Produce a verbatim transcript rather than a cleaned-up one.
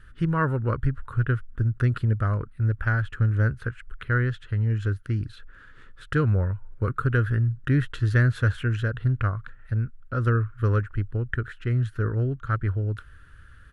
He marveled what people could have been thinking about in the past to invent such precarious tenures as these. Still more, what could have induced his ancestors at Hintock and other village people to exchange their old copyholds